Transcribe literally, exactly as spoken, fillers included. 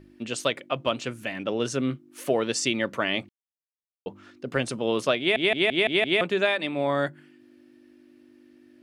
and just like a bunch of vandalism for the senior prank. The principal was like, yeah, yeah, yeah, yeah, yeah, don't do that anymore.